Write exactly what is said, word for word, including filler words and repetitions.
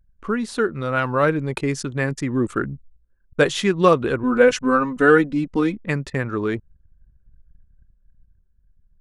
pretty certain that I'm right in the case of Nancy Rufford, that she had loved Edward Ashburnham very deeply and tenderly.